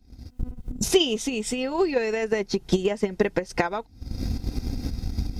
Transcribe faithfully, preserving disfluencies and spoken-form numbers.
Sí, sí, sí, uy, yo desde chiquilla siempre pescaba.